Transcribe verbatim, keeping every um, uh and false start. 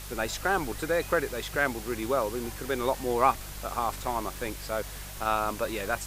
But they scrambled, to their credit, they scrambled really well. I mean, we could have been a lot more up at half time, I think. So, um, but yeah, that's